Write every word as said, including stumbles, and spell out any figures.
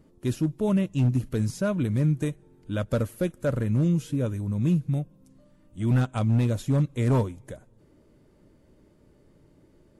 que supone indispensablemente la perfecta renuncia de uno mismo y una abnegación heroica.